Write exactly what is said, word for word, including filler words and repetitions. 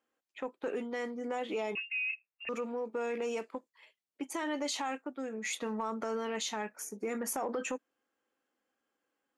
Çok da ünlendiler. Yani durumu böyle yapıp bir tane de şarkı duymuştum. Vandanara şarkısı diye. Mesela o da çok